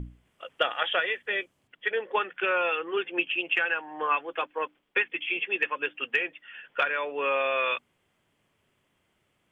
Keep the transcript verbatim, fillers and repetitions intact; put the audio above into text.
Da, așa este. Ținând cont că în ultimii cinci ani am avut aproape peste cinci mii de fapt de studenți care au uh,